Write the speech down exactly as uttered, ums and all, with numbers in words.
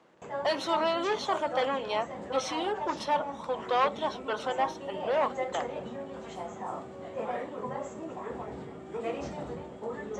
En su regreso a Cataluña, decidió impulsar junto a otras personas el nuevo hospital.